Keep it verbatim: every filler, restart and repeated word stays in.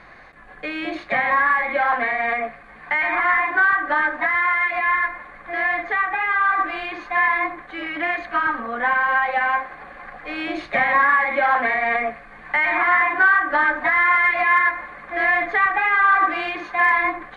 Isten áldja meg, ehhez nagy gazdáját, töltse be az Isten csűrös kamoráját. Isten áldja meg, ehhez nagy gazdáját, töltse be az Isten